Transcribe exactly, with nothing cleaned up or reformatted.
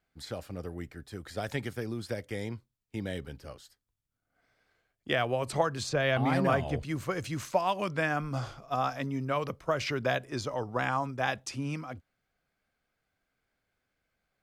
himself another week or two, because I think if they lose that game, he may have been toast. Yeah, well, it's hard to say. I mean, I like if you if you follow them uh, and you know the pressure that is around that team.